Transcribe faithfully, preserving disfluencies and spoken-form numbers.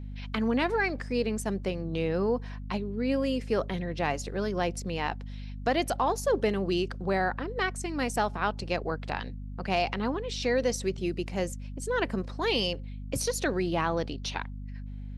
And whenever I'm creating something new, I really feel energized. It really lights me up. But it's also been a week where I'm maxing myself out to get work done. Okay. And I want to share this with you because it's not a complaint, it's just a reality check.